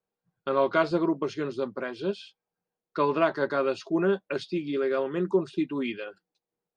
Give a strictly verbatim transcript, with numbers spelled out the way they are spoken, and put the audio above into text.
En el cas d'agrupacions d'empreses, caldrà que cadascuna estigui legalment constituïda.